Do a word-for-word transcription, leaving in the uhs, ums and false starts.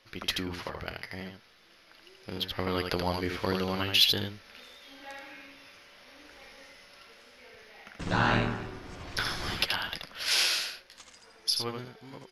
Be too far back, right? It was probably like the one before the one I just did. Nine. Oh my god. So what,